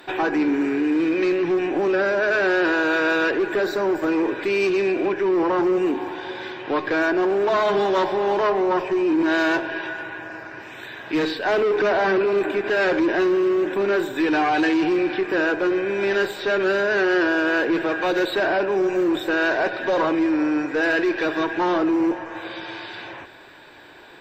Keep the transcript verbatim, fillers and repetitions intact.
أحد منهم أولئك سوف يؤتيهم أجورهم وكان الله غفورا رحيما. يسألك أهل الكتاب أن تنزل عليهم كتابا من السماء فقد سألوا موسى أكبر من ذلك فقالوا